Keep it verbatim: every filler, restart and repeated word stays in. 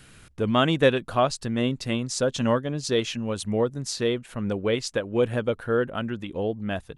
The money that it cost to maintain such an organization was more than saved from the waste that would have occurred under the old method.